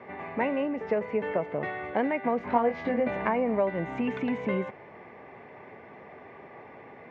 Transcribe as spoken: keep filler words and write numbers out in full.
My name is Josie Escoto. Unlike most college students, I enrolled in C C C's